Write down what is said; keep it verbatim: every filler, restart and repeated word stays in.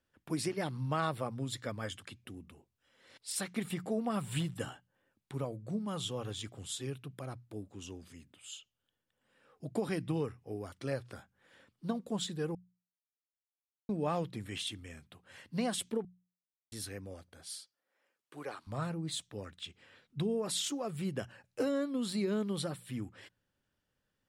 pois ele amava a música mais do que tudo. Sacrificou uma vida por algumas horas de concerto para poucos ouvidos. O corredor ou atleta não considerou o alto investimento, nem as probabilidades remotas. Por amar o esporte, doou a sua vida anos e anos a fio